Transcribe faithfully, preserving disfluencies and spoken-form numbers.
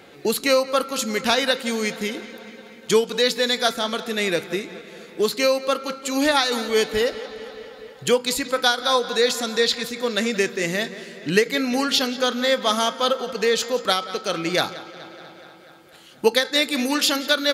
उसके ऊपर कुछ मिठाई रखी हुई थी जो उपदेश देने का सामर्थ्य नहीं रखती, उसके ऊपर कुछ चूहे आए हुए थे जो किसी प्रकार का उपदेश संदेश किसी को नहीं देते हैं, लेकिन मूल शंकर ने वहां पर उपदेश को प्राप्त कर लिया। वो कहते हैं कि मूल शंकर ने